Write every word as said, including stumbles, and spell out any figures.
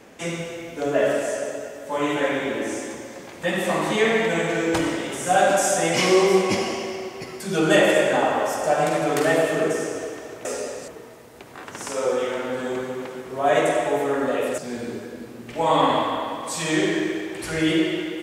in the left, forty-five degrees. Then from here, you're going to do the exact same move to the left now, starting with the left foot. So you're going to do right over left. So one, two, three,